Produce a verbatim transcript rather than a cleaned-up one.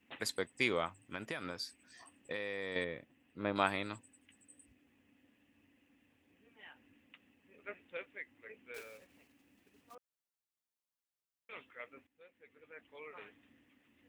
perspectiva, ¿me entiendes? Eh, Me imagino. That's perfect. Like the oh crap, that's perfect. Look at that quality.